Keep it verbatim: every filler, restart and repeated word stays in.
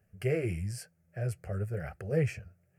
gaze as part of their appellation.